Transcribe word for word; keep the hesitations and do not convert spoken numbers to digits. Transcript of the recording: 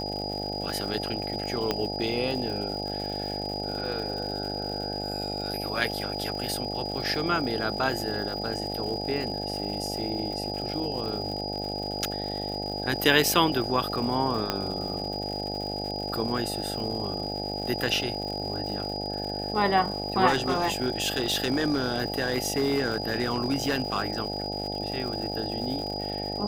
Bon, ça va être une culture européenne euh, euh, ouais, qui, a, qui a pris son propre chemin, mais la base, la base est européenne. C'est, c'est, c'est toujours euh, intéressant de voir comment, euh, comment ils se sont euh, détachés, on va dire. Voilà. Tu ouais, vois, je, me, ouais. je, je, serais, je serais même intéressé d'aller en Louisiane, par exemple. Tu sais, aux États-Unis.